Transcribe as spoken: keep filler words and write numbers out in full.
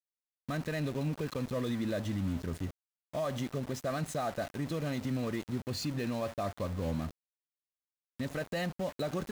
mantenendo comunque il controllo di villaggi limitrofi. Oggi, con questa avanzata, ritornano i timori di un possibile nuovo attacco a Goma. Nel frattempo, la Corte